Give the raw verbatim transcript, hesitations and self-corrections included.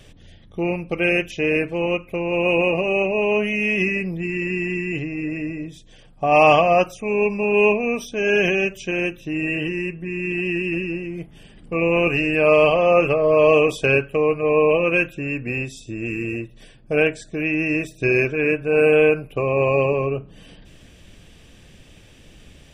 cum precevoto ignis, ad sumus ecce gloria laus et honore tibi sit, Rex Christe Redemptor,